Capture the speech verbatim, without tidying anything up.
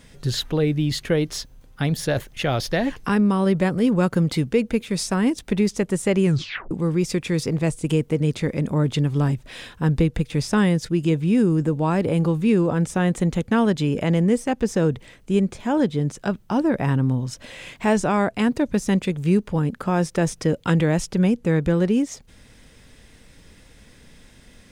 display these traits. I'm Seth Shostak. I'm Molly Bentley. Welcome to Big Picture Science, produced at the SETI Institute, where researchers investigate the nature and origin of life. On Big Picture Science, we give you the wide-angle view on science and technology. And in this episode, the intelligence of other animals. Has our anthropocentric viewpoint caused us to underestimate their abilities?